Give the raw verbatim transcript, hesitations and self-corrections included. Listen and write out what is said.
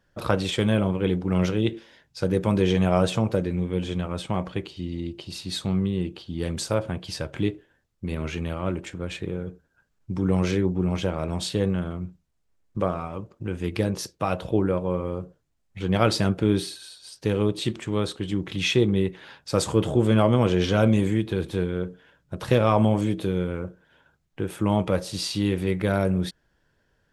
Traditionnel, en vrai, les boulangeries, ça dépend des générations. Tu as des nouvelles générations après qui, qui s'y sont mis et qui aiment ça, enfin, qui s'appelaient. Mais en général, tu vas chez euh, boulanger ou boulangère à l'ancienne, euh, bah, le vegan, c'est pas trop leur. euh, En général, c'est un peu stéréotype, tu vois, ce que je dis, ou cliché, mais ça se retrouve énormément. J'ai jamais vu, de, de- enfin, très rarement vu de, de flan pâtissier vegan ou